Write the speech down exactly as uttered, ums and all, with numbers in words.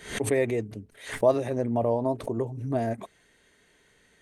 وفيا جدا. واضح ان المروانات كلهم